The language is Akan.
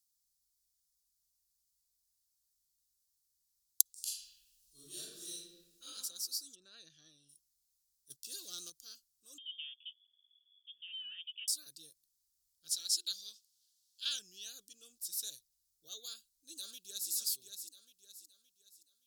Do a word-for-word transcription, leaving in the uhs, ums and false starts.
Asase so nyina yɛ han. Epie wa anopa no srade. Asase da hɔ. A nua binom te sɛ wawa ne nyame dua sisi so.